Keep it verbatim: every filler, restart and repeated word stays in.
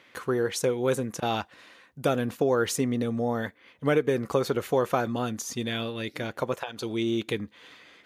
career. So it wasn't uh, done in four, see me no more. It might have been closer to four or five months, you know, like a couple of times a week. And